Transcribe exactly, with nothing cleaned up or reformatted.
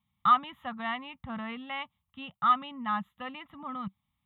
आमी सगळ्यांनी ठरयल्लें की आमी नाचतलींच म्हणून